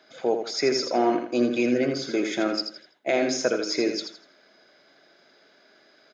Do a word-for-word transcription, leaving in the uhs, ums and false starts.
focuses on engineering solutions and services.